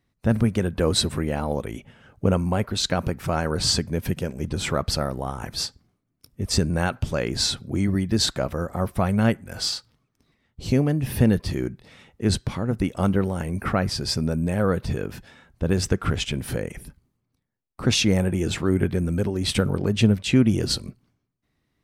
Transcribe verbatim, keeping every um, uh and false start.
Then we get a dose of reality when a microscopic virus significantly disrupts our lives. It's in that place we rediscover our finiteness. Human finitude is part of the underlying crisis in the narrative that is the Christian faith. Christianity is rooted in the Middle Eastern religion of Judaism.